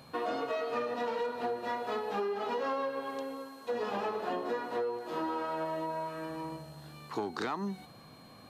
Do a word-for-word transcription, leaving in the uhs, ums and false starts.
Programm